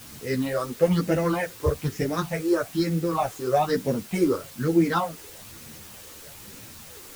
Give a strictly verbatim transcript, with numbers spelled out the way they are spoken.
en el Antonio Perones, porque se va a seguir haciendo la ciudad deportiva. Luego irán